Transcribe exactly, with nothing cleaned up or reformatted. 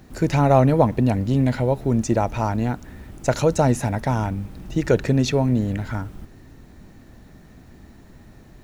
คือทางเราเนี่ยหวังเป็นอย่างยิ่งนะคะว่าคุณจิดาภาเนี่ยจะเข้าใจสถานการณ์ที่เกิดขึ้นในช่วงนี้นะคะ